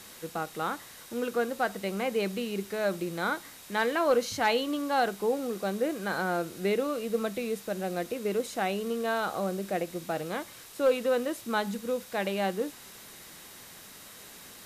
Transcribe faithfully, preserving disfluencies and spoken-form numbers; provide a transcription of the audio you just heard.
பார்க்கலாம். உங்களுக்கு வந்து பார்த்துட்டிங்கன்னா இது எப்படி இருக்குது அப்படின்னா நல்லா ஒரு ஷைனிங்காக இருக்கும். உங்களுக்கு வந்து வெறும் இது மட்டும் யூஸ் பண்ணுறங்காட்டி வெறும் ஷைனிங்காக வந்து கிடைக்கும் பாருங்கள். ஸோ இது வந்து ஸ்மஜ் ப்ரூஃப் கிடையாது.